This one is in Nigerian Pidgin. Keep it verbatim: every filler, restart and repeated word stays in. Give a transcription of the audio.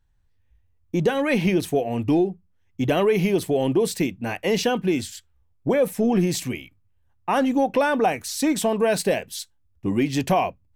Idanre Hills for Ondo. Idanre Hills for Ondo State na ancient place wey full history, and you go climb like six hundred steps to reach the top.